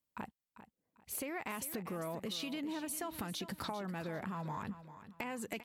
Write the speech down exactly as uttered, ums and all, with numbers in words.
Sarah asked the girl if she didn't have a cell phone she could call her mother at home on. As a